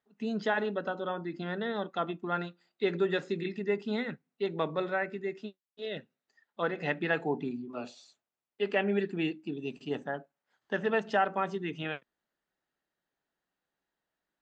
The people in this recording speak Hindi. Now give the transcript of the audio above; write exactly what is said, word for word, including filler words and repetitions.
तीन चार ही बता तो रहा हूँ देखी मैंने, और काफ़ी पुरानी। एक दो जस्सी गिल की देखी हैं, एक बब्बल राय की देखी है, और एक हैप्पी राय कोटी की, बस। एक एमी विर्क भी की भी देखी है शायद। तो ऐसे बस चार पाँच ही देखी हैं।